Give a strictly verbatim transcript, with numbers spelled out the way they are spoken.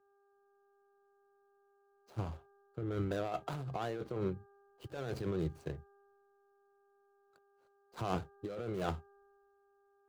자, 그러면 내가, 아, 이거 좀 귀찮은 질문이 있지. 자, 여름이야.